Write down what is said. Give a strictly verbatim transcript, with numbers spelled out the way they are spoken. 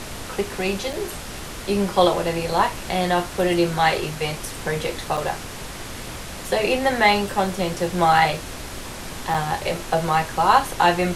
click regions. You can call it whatever you like, and I've put it in my events project folder. So in the main content of my uh, of my class, I've